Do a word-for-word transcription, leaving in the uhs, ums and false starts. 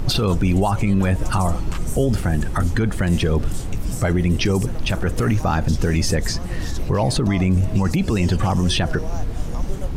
So we'll be walking with our old friend, our good friend Job, by reading Job chapter thirty-five and thirty-six. We're also reading more deeply into Proverbs chapter